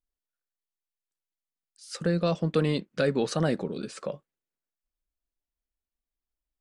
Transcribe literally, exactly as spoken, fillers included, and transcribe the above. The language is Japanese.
それが本当にだいぶ幼い頃ですか？